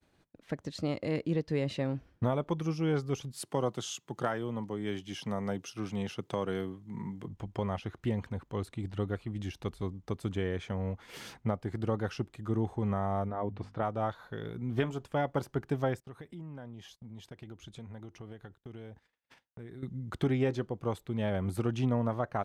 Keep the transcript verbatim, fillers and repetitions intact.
faktycznie irytuje się. No ale podróżujesz dosyć sporo też po kraju, no bo jeździsz na najprzeróżniejsze tory po, po naszych pięknych polskich drogach i widzisz to co, to, co dzieje się na tych drogach szybkiego ruchu, na, na autostradach. Wiem, że twoja perspektywa jest trochę inna niż, niż takiego przeciętnego człowieka, który, który jedzie po prostu, nie wiem, z rodziną na wakacje.